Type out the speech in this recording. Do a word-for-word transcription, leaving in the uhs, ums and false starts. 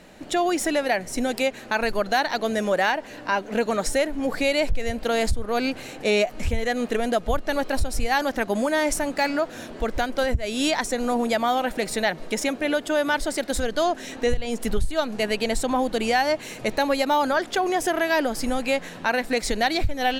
Show y celebrar, sino que a recordar, a conmemorar, a reconocer mujeres que dentro de su rol eh, generan un tremendo aporte a nuestra sociedad, a nuestra comuna de San Carlos. Por tanto, desde ahí hacernos un llamado a reflexionar, que siempre el ocho de marzo, ¿cierto? Sobre todo desde la institución, desde quienes somos autoridades, estamos llamados no al show ni a hacer regalos, sino que a reflexionar y a generar